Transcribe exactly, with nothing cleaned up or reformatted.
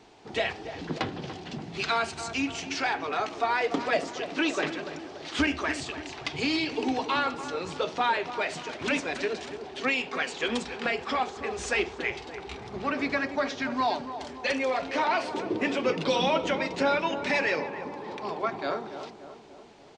Death. He asks each traveler five questions. Three questions. Three questions. He who answers the five questions. Three questions. Three questions may cross in safety. But what if you get a question wrong? Then you are cast into the gorge of eternal peril. Oh, wacko.